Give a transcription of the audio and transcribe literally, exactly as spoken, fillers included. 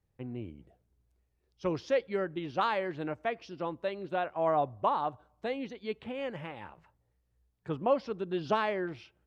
I need. So set your desires and affections on things that are above, things that you can have. Because most of the desires